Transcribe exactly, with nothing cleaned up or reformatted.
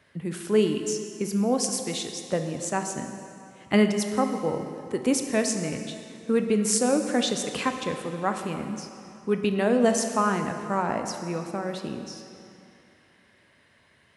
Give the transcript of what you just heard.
who flees is more suspicious than the assassin, and it is probable that this personage, who had been so precious a capture for the ruffians, would be no less fine a prize for the authorities.